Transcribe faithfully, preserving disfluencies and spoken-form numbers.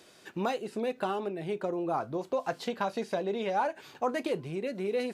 मैं इसमें काम नहीं करूंगा। दोस्तों अच्छी खासी सैलरी है यार, और देखिए धीरे धीरे ही